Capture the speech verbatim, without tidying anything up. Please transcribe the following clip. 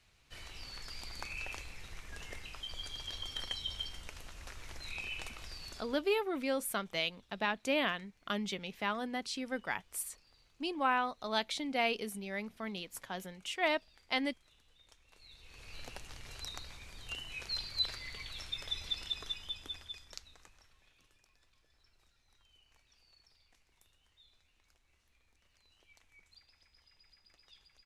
Olivia reveals something about Dan on Jimmy Fallon that she regrets. Meanwhile, Election Day is nearing for Nate's cousin Trip, and the